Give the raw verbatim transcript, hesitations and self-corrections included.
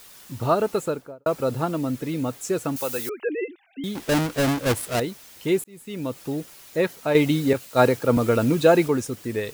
ಭಾರತ ಸರ್ಕಾರ ಪ್ರಧಾನಮಂತ್ರಿ ಮತ್ಸ್ಯ ಸಂಪದ ಯೋಜನೆ, P M M S I, K C C ಮತ್ತು ಎಫ್ ಐ ಡಿ ಎಫ್ ಕಾರ್ಯಕ್ರಮಗಳನ್ನು ಜಾರಿಗೊಳಿಸುತ್ತಿದೆ.